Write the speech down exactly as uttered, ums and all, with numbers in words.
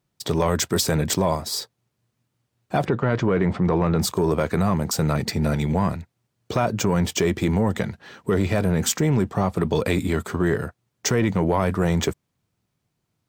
a large percentage loss. After graduating from the London School of Economics in nineteen ninety-one, Platt joined J P Morgan, where he had an extremely profitable eight-year career, trading a wide range of